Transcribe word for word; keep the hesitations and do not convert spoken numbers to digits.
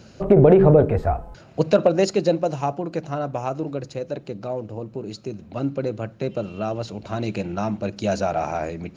की बड़ी खबर के साथ उत्तर प्रदेश के जनपद हापुड़ के थाना बहादुरगढ़ क्षेत्र के गांव ढोलपुर स्थित बंद पड़े भट्टे पर रावस उठाने के नाम पर किया जा रहा है